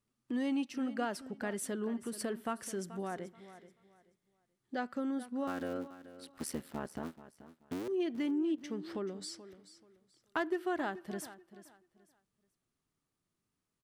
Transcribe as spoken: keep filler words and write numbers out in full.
Nu e niciun gaz cu care să-l umplu, să-l fac să zboare. Dacă nu zboară, spuse fata, nu e de niciun folos. Adevărat, răspunse.